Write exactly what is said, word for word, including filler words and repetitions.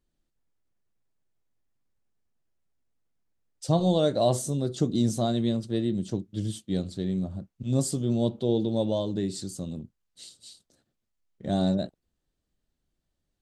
Tam olarak aslında çok insani bir yanıt vereyim mi? Çok dürüst bir yanıt vereyim mi? Nasıl bir modda olduğuma bağlı değişir sanırım. Yani